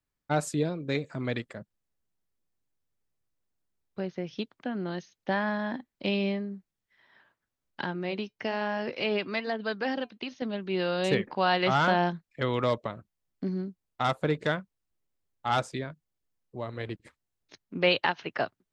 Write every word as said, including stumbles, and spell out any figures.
Asia de América. Pues Egipto no está en América. Eh, ¿me las vuelves a repetir? Se me olvidó Sí. en cuál A, está. Europa, Ujú. África, Asia o América. B, África.